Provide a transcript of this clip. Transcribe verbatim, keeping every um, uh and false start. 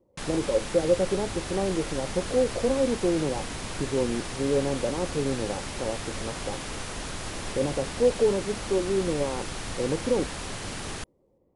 何かをしてあげたくなってしまうんですが、そこをこらえるというのが非常に重要なんだなというのが伝わってきました。また不登校の時期というのは、えもちろん